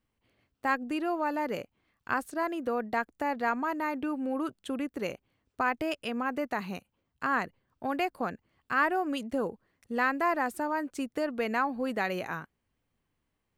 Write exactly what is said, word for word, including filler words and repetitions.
ᱛᱚᱠᱫᱤᱨᱳᱣᱟᱞᱟ ᱨᱮ ᱟᱥᱨᱟᱱᱤ ᱫᱚ ᱰᱟᱠᱛᱟᱨ ᱨᱟᱢᱟ ᱱᱟᱭᱰᱩ ᱢᱩᱲᱩᱫ ᱪᱩᱨᱤᱛ ᱨᱮ ᱯᱟᱴᱷ ᱮ ᱮᱢᱟᱫᱮ ᱛᱟᱦᱮᱸ ᱟᱨ ᱚᱸᱰᱮ ᱠᱷᱚᱱ ᱟᱨ ᱦᱚᱸ ᱢᱤᱫ ᱫᱷᱟᱣ ᱞᱟᱸᱫᱟ ᱨᱟᱥᱟᱣᱟᱱ ᱪᱤᱛᱟᱹᱨ ᱵᱮᱱᱟᱣ ᱦᱩᱭ ᱫᱟᱲᱮᱭᱟᱜᱼᱟ ᱾